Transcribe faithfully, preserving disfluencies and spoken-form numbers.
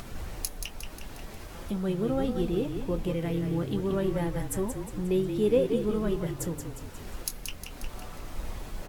Imwe iguru wa igiri kuongerera imwe iguru wa ithathatu ni igiri iguru wa ithatu.